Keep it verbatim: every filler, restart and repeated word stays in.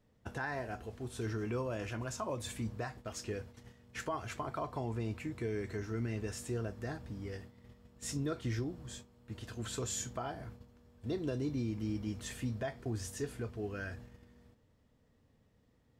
À propos de ce jeu-là, euh, j'aimerais savoir du feedback parce que je suis pas, je suis pas encore convaincu que, que je veux m'investir là-dedans. Puis euh, s'il y en a qui jouent puis qui trouvent ça super, venez me donner des, des, des, du feedback positif là, pour, euh,